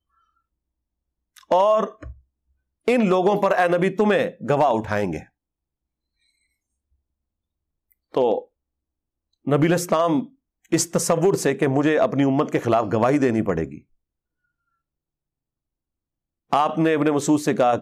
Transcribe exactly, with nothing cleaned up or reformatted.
और इन लोगों पर ए नबी तुम्हें गवाह उठाएंगे। तो नबी अलैहिस्सलाम इस तसव्वुर से कि मुझे अपनी उम्मत के खिलाफ गवाही देनी पड़ेगी, आपने इब्ने मसूद से कहा